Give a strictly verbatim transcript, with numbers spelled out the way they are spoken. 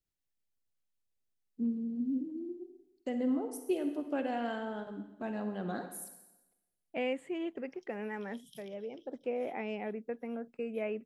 Mm, ¿Tenemos tiempo para, para una más? Eh, sí, yo creo que con una más estaría bien porque eh, ahorita tengo que ya ir